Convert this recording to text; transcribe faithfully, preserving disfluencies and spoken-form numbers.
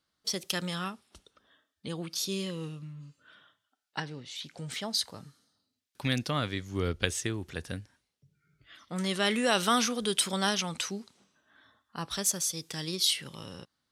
Cette caméra, les routiers euh, avaient aussi confiance, quoi. Combien de temps avez-vous euh, passé au Platane ? On évalue à vingt jours de tournage en tout. Après, ça s'est étalé sur euh,